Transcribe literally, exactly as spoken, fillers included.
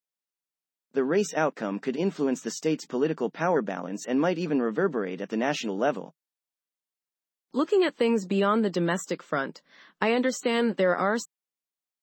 The race outcome could influence the state's political power balance and might even reverberate at the national level. Looking at things beyond the domestic front, I understand there are